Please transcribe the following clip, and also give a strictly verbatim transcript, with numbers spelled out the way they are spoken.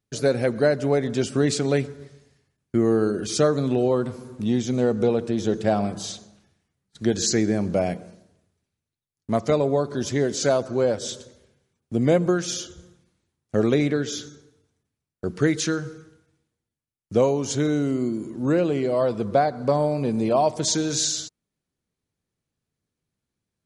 that have graduated just recently who are serving the Lord, using their abilities, their talents. It's good to see them back. My fellow workers here at Southwest, the members, her leaders, her preacher, those who really are the backbone in the offices,